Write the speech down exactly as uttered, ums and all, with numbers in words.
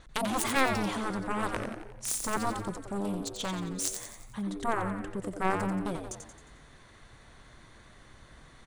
In his hand he held a bridle, studded with brilliant gems, and adorned with a golden bit.